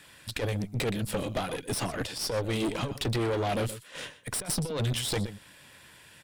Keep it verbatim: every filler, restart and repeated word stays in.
getting good info about it is hard. So we hope to do a lot of accessible and interesting